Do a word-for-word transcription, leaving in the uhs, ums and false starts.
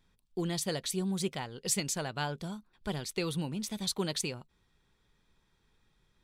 Una selecció musical sense elevar el to per als teus moments de desconnexió.